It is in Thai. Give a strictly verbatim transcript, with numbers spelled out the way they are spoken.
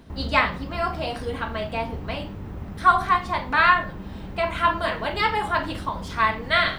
อีกอย่างที่ไม่โอเคคือทำไมแกถึงไม่เข้าข้างฉันบ้างแกทำเหมือนว่าเนี่ยเป็นความผิดของฉันน่ะ